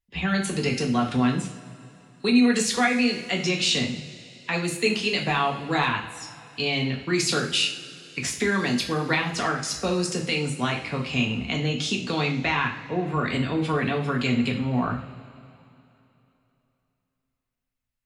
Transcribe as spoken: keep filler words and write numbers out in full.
parents of addicted loved ones. When you were describing addiction, I was thinking about rats in research experiments where rats are exposed to things like cocaine and they keep going back over and over and over again to get more.